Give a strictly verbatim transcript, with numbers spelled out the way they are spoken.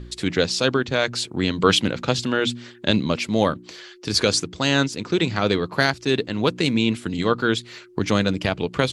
to address cyber attacks, reimbursement of customers, and much more. To discuss the plans, including how they were crafted and what they mean for New Yorkers, we're joined on the Capitol Press